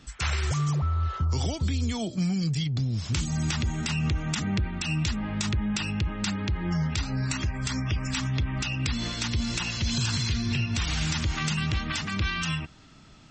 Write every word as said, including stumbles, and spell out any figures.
Robinho Mundibou.